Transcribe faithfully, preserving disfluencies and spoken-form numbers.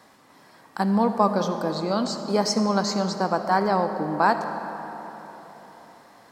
En molt poques ocasions hi ha simulacions de batalla o combat